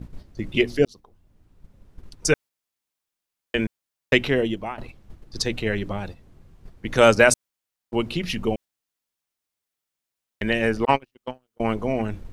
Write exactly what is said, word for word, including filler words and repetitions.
to get physical, to and take care of your body, to take care of your body, because that's what keeps you going. And as long as you're going, going, going,